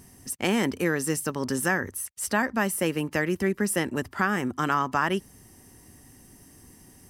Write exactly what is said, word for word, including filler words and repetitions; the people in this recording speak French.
and irresistible desserts. Start by saving thirty-three percent with Prime on all body